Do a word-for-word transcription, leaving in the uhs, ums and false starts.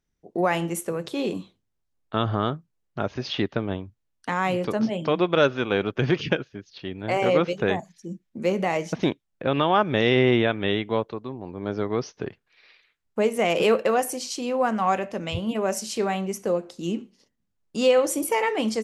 O Ainda Estou Aqui? Aham, assisti também. Ah, eu To- também. Todo brasileiro teve que assistir, né? Eu É gostei. verdade, verdade. Assim, eu não amei, amei igual todo mundo, mas eu gostei. Pois é, eu, eu assisti o Anora também, eu assisti o Ainda Estou Aqui. E eu, sinceramente,